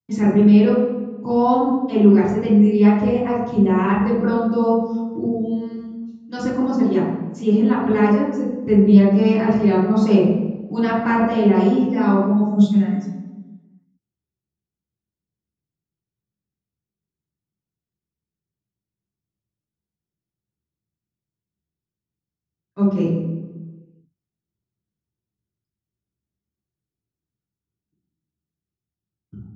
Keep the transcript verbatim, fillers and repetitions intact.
Empezar primero con el lugar. Se tendría que alquilar de pronto un, no sé cómo sería. Si es en la playa, se tendría que alquilar, no sé, una parte de la isla o cómo funciona eso. Ok.